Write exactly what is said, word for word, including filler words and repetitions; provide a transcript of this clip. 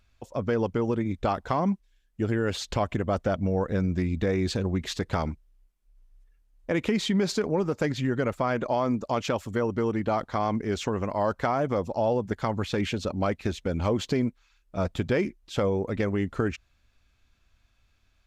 availability dot com. You'll hear us talking about that more in the days and weeks to come. And in case you missed it, one of the things you're going to find on on shelf availability dot com is sort of an archive of all of the conversations that Mike has been hosting uh, to date. So again, we encourage